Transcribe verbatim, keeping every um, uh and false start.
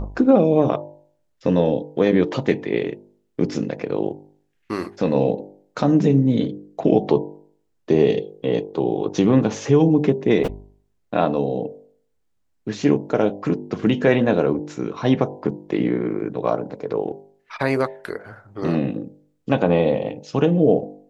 バック側は、その親指を立てて打つんだけど、うん。その完全にコートって、えっと、自分が背を向けて、あの、後ろからくるっと振り返りながら打つハイバックっていうのがあるんだけど、ハイバック。ううん。ん。なんかね、それも